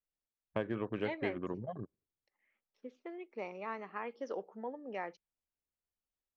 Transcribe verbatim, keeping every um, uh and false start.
Herkes okuyacak diye bir Evet, durum var mı? kesinlikle. Yani herkes okumalı mı gerçekten?